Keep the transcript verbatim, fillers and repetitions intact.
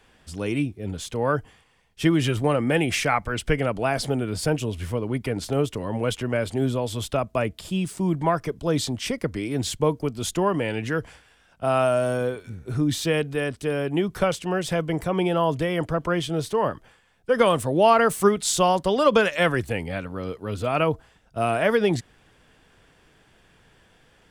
lady in the store. She was just one of many shoppers picking up last-minute essentials before the weekend snowstorm. Western Mass News also stopped by Key Food Marketplace in Chicopee and spoke with the store manager, uh, who said that uh, new customers have been coming in all day in preparation of the storm. They're going for water, fruit, salt, a little bit of everything at Rosado. Uh, everything's